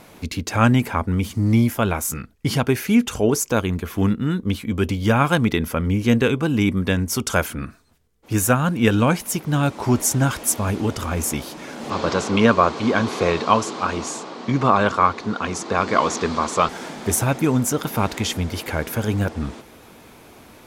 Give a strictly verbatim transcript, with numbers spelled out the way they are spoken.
Die Titanic haben mich nie verlassen. Ich habe viel Trost darin gefunden, mich über die Jahre mit den Familien der Überlebenden zu treffen. Wir sahen ihr Leuchtsignal kurz nach zwei Uhr dreißig, aber das Meer war wie ein Feld aus Eis. Überall ragten Eisberge aus dem Wasser, weshalb wir unsere Fahrtgeschwindigkeit verringerten.